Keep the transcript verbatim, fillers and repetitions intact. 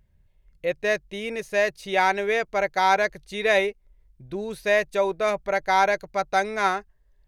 एतय तीन सए छिआनवे प्रकारक चिड़ै, दू सए चौदह प्रकारक पतङ्गा